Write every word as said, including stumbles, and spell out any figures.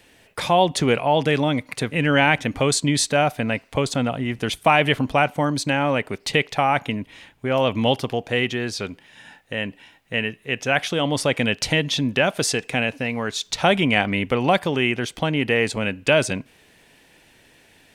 called to it all day long to interact and post new stuff and like post on the, there's five different platforms now, like with TikTok, and we all have multiple pages, and and and it, it's actually almost like an attention deficit kind of thing where it's tugging at me. But luckily, there's plenty of days when it doesn't.